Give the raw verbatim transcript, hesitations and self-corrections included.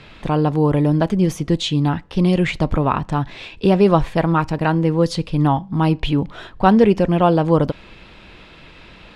tra il lavoro e le ondate di ossitocina che ne ero uscita provata e avevo affermato a grande voce che no, mai più. Quando ritornerò al lavoro